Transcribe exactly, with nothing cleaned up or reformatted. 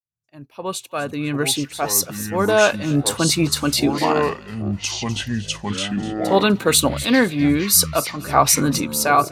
and published by the University Press of Florida in twenty twenty-one. Told in personal interviews, A Punk House in the Deep South